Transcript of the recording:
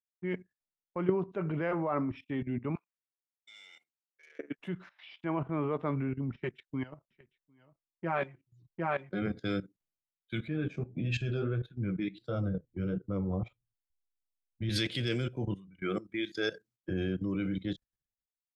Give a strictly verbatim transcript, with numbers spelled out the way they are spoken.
Bir Hollywood'da grev varmış diye duydum. E, Türk sinemasına zaten düzgün bir şey çıkmıyor. Şey çıkmıyor. Yani yani Evet, evet. Türkiye'de çok iyi şeyler üretilmiyor. Bir iki tane yönetmen var. Bir Zeki Demirkubuz'u biliyorum. Bir de e, Nuri Bilge